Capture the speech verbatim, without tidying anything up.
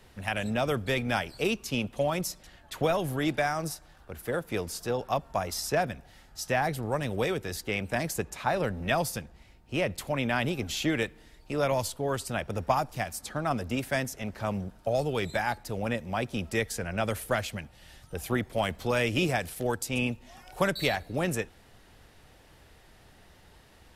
and had another big night. eighteen points, twelve rebounds, but Fairfield still up by seven. Stags were running away with this game thanks to Tyler Nelson. He had twenty-nine. He can shoot it. He led all scorers tonight, but the Bobcats turn on the defense and come all the way back to win it. Mikey Dixon, another freshman, the three-point play. He had fourteen. Quinnipiac wins it